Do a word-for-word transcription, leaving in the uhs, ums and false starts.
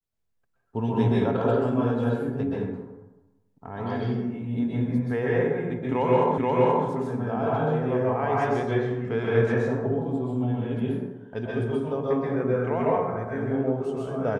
Por um tempo, agora tá chamando já tem tempo. Aí eles pegam e trocam, trocam a sociedade, aí ela vai, se vê, essa pouco os mecanismos, aí depois quando dá o tempo dela, troca, aí tem uma outra sociedade.